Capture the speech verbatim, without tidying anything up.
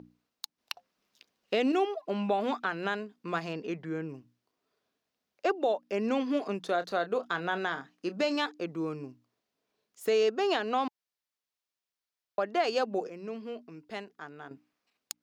Enum mbɔho anan ma hɛn aduonu. Ebɔ enum ho ntoatoado anan a, yebenya aduonu. Sɛ yebenya nɔm ɔwɔ dɛ yɛbɔ enum ho mpɛn anan.